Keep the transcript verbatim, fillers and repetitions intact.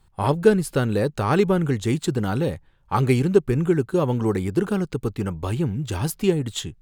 ஆப்கானிஸ்தான்ல தாலிபான்கள் ஜெயிச்சதுனால அங்க இருந்த பெண்களுக்கு அவங்களோட எதிர்காலத்த பத்தின பயம் ஜாஸ்தியாயிடுச்சு.